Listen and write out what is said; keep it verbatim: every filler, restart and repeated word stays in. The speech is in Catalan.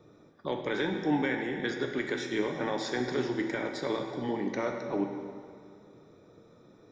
El present conveni és d'aplicació en els centres ubicats a la Comunitat Autònoma.